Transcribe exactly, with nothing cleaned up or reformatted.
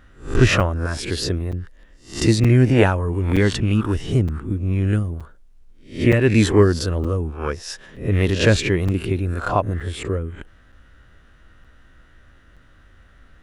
Push on, Master Simeon. 'Tis near the hour when we are to meet with him whom you know. He added these words in a low voice, and made a gesture indicating the Copmanhurst road.